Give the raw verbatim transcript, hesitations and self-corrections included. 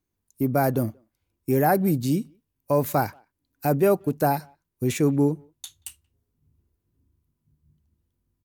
Ìbàdàn, Ìrágbìjí, Ọ̀fà, Abẹ́òkúta, Òṣogbo.